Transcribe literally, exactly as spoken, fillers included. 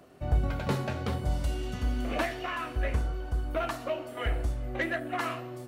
Hecate, the children in the town.